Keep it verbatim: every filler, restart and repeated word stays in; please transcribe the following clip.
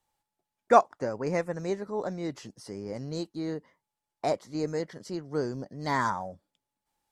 Doctor, we have a medical emergency and need you at the emergency room now.